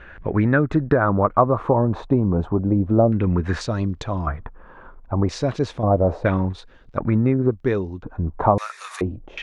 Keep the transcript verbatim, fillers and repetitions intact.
but we noted down what other foreign steamers would leave London with the same tide, and we satisfied ourselves that we knew the build and colour of each.